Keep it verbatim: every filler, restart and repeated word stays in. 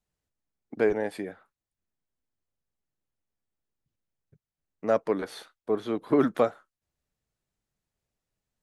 Venecia, Nápoles, por su culpa.